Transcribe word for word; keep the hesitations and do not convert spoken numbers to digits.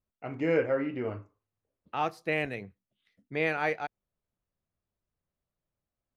I'm good. How are you doing? Outstanding. Man, I I